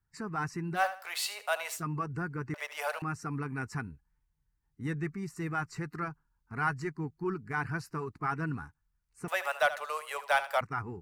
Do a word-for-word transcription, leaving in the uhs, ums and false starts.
बासिन्दा कृषि अनि सम्बद्ध गतिविधिहरूमा संलग्न छन्। यद्यपि सेवा क्षेत्र राज्यको कुल गार्हस्थ उत्पादनमा सबैभन्दा ठुलो योगदानकर्ता हो।